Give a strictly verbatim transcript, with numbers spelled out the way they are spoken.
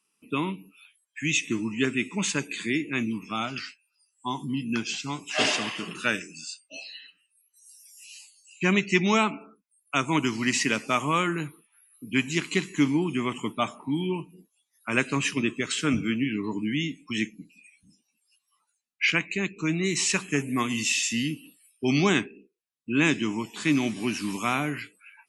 temps, puisque vous lui avez consacré un ouvrage en mille neuf cent soixante-treize. Permettez-moi, avant de vous laisser la parole, de dire quelques mots de votre parcours à l'attention des personnes venues aujourd'hui vous écouter. Chacun connaît certainement ici, au moins, l'un de vos très nombreux ouvrages